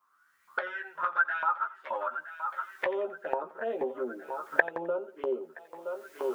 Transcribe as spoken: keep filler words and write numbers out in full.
เป็นธรรมดาอักษรตอนสามแพร่งอยู่ดังนั้นเอง